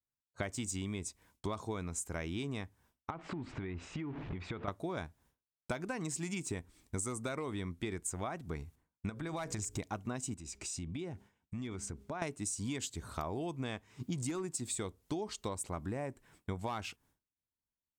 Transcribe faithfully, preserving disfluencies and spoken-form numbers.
Хотите иметь плохое настроение, отсутствие сил и все такое? Тогда не следите за здоровьем перед свадьбой, наплевательски относитесь к себе, не высыпайтесь, ешьте холодное и делайте все то, что ослабляет ваш